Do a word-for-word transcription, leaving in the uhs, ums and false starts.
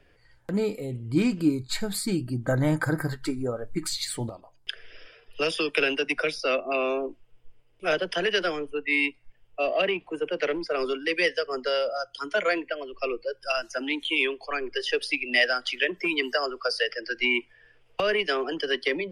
아니 디기 첩시기 단에 커커티기어레 픽스 소다로 라소 캘린더디 커서 어 아다 탈레다 원소디 아리 쿠자타 धर्मसरांजो लेबे जगंद थांता रंग तंगो खालो द जमनिन की यों खोरांग द cepsi की नेदा चिग्रन ती निम तंगो खसे तंतदी आरी द अंत द जमीन